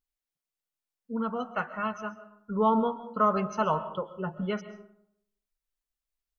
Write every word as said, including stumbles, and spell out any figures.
Una volta a casa, l'uomo trova in salotto la figlia